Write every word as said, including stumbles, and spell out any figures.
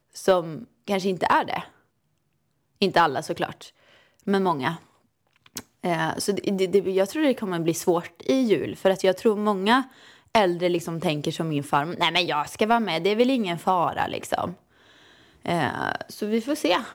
som kanske inte är det. Inte alla såklart, men många. Eh, så det, det, jag tror det kommer bli svårt i jul. För att jag tror många äldre liksom tänker som min farmor. Nej men jag ska vara med, det är väl ingen fara liksom. Eh, så vi får se.